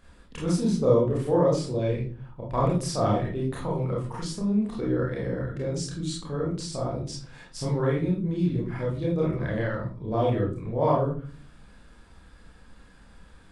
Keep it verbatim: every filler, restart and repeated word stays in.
It was as though before us lay, upon its side, a cone of crystalline clear air, against whose curved sides some radiant medium heavier than air, lighter than water,